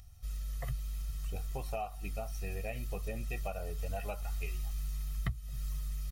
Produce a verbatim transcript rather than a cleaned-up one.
Su esposa África se verá impotente para detener la tragedia.